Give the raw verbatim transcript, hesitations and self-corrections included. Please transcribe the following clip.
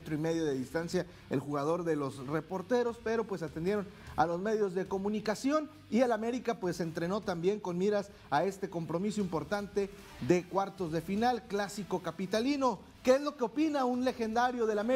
y medio de distancia el jugador de los reporteros, pero pues atendieron a los medios de comunicación y el América pues entrenó también con miras a este compromiso importante de cuartos de final, clásico capitalino. ¿Qué es lo que opina un legendario del América?